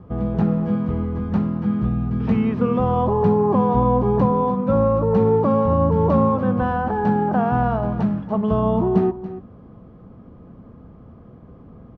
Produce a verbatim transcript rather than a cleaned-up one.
She's alone, alone, and now I'm alone.